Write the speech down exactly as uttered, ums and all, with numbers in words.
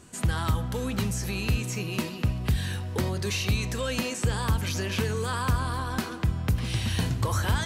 Зна у буйнім світі, у душі твоїй завжди жила.